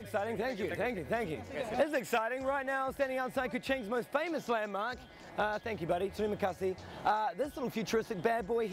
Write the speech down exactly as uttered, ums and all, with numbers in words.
Exciting, thank you, thank you, thank you. This is exciting. Right now, I'm standing outside Kuching's most famous landmark. Uh, thank you, buddy, Tony McCuskey. Uh, this little futuristic bad boy